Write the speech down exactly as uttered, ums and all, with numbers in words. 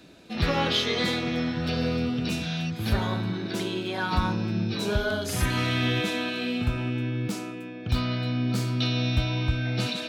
Rushing from beyond the sea.